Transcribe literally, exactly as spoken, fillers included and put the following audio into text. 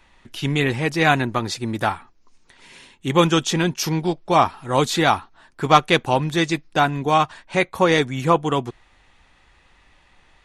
기밀 해제하는 방식입니다. 이번 조치는 중국과 러시아, 그 밖의 범죄 집단과 해커의 위협으로부터